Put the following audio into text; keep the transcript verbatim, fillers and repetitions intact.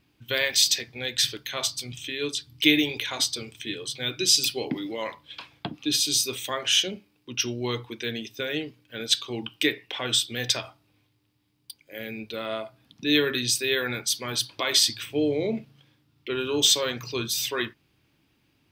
advanced techniques for custom fields, getting custom fields. Now this is what we want. This is the function which will work with any theme, and it's called get post meta. And uh, there it is there in its most basic form, but it also includes three